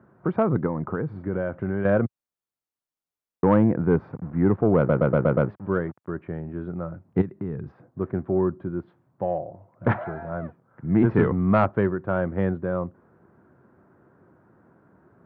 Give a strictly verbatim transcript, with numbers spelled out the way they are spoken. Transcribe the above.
First, how's it going, Chris? Good afternoon, Adam. Enjoying this beautiful weather. Break for a change, is it not? It is. Looking forward to this fall, actually. I'm, Me this too. This is my favorite time, hands down.